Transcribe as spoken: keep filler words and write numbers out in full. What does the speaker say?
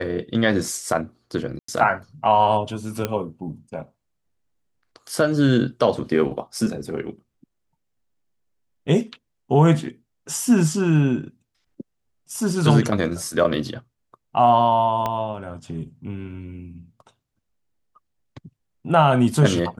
诶，应该是三，最喜欢是三。三哦，就是最后一部这样。三是倒数第二部吧，四才是最后一部。诶，我会觉四是四是就是钢铁人中间的死掉那一集啊。哦，了解。嗯，那你最喜欢那你